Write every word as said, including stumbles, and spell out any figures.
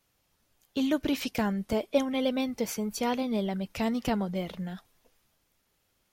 Il lubrificante è un elemento essenziale nella meccanica moderna.